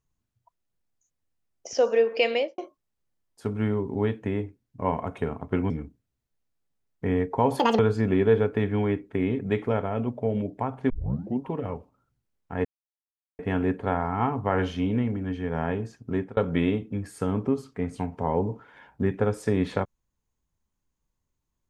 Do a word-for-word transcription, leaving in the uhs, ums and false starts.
Sobre o que mesmo? Sobre o, o E T. Ó, aqui, ó, a pergunta. É, qual cidade brasileira já teve um E T declarado como patrimônio cultural? Aí tem a letra A, Varginha, em Minas Gerais. Letra B, em Santos, que é em São Paulo. Letra C,